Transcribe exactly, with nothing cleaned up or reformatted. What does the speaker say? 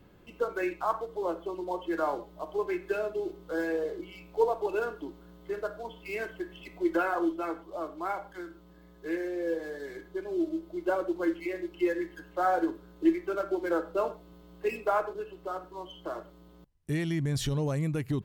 e também a população, no modo geral, aproveitando é, e colaborando, tendo a consciência de se cuidar, usar as, as máscaras, é, tendo o cuidado com a higiene que é necessário, evitando aglomeração, tem dado resultado para o nosso estado. Ele mencionou ainda que o